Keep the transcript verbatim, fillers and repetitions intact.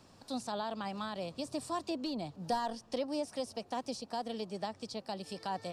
Un salar mai mare este foarte bine, dar trebuie să respectate și cadrele didactice calificate.